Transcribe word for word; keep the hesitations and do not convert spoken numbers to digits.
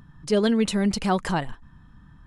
Dylan returned to Calcutta.